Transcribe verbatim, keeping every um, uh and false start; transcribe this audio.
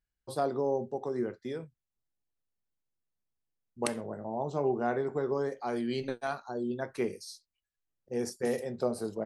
algo un poco divertido. Bueno, bueno, vamos a jugar el juego de adivina, adivina qué es. Este, entonces, bueno,